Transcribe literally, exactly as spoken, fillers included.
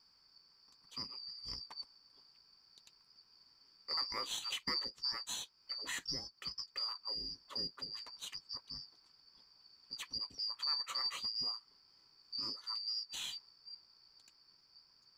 Let's just make up for its little squat and uh, whole tall doors and stuff like that. It's one of the time attacks that that happens.